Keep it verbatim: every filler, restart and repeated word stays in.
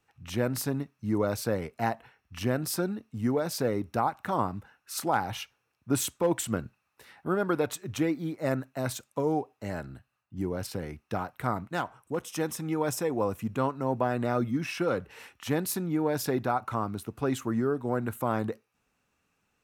Jensen U S A at jensenusa.com slash the spokesman. Remember, that's J E N S O N U S A dot com. Now, what's Jensen U S A? Well, if you don't know by now, you should. Jensen U S A dot com is the place where you're going to find